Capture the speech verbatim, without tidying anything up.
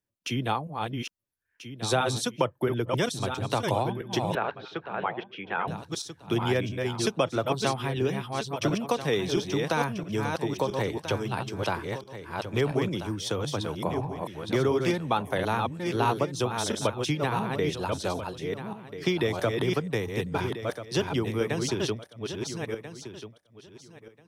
Ra sức bật quyền lực nhất mà chúng ta có chính là sức mạnh trí não. Tuy nhiên, sức bật là con dao hai lưỡi. Chúng có thể giúp chúng ta, nhưng cũng có thể chống lại chúng ta. Nếu muốn nghỉ hưu sớm và giàu có, điều đầu tiên bạn phải làm là vận dụng sức bật trí não để làm giàu. Khi đề cập đến vấn đề tiền bạc, rất nhiều người đang sử dụng